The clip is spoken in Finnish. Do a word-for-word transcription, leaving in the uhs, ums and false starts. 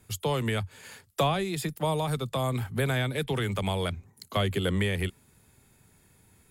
toimia. Tai sitten vaan lahjoitetaan Venäjän eturintamalle kaikille miehille.